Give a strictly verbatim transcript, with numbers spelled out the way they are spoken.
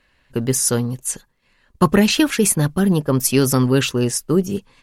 бессонница. Попрощавшись с напарником, Сьюзан вышла из студии,